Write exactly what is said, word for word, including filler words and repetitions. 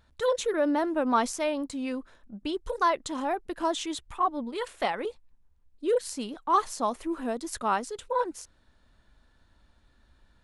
Don't you remember my saying to you, be polite to her because she's probably a fairy? You see, I saw through her disguise at once.